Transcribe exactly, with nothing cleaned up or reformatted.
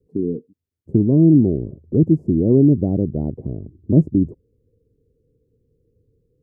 to it. To learn more, go to Sierra Nevada dot com. Must be